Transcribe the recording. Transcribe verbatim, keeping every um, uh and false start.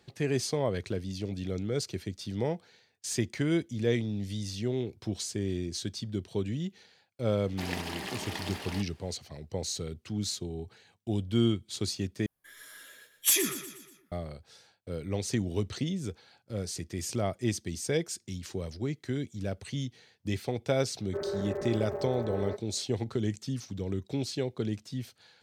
intéressant avec la vision d'Elon Musk, effectivement, c'est qu'il a une vision pour ces, ce type de produit. Euh, ce type de produit, je pense, enfin, on pense tous aux, aux deux sociétés euh, euh, lancées ou reprises, euh, c'est Tesla et SpaceX, et il faut avouer qu'il a pris des fantasmes qui étaient latents dans l'inconscient collectif ou dans le conscient collectif